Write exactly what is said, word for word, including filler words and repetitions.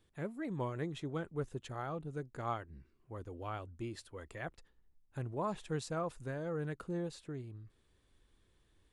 Every morning she went with the child to the garden, where the wild beasts were kept, and washed herself there in a clear stream.